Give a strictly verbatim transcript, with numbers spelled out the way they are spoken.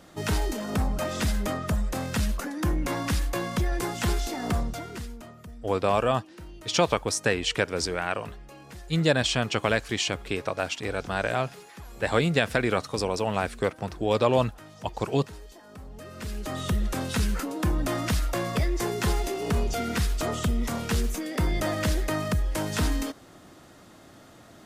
Oldalra, és csatlakozz te is kedvező áron. Ingyenesen csak a legfrissebb két adást éred már el, de ha ingyen feliratkozol az onlifekör pont hu oldalon, akkor ott